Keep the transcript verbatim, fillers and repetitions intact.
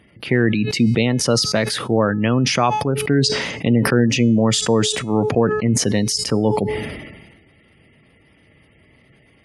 security to ban suspects who are known shoplifters and encouraging more stores to report incidents to local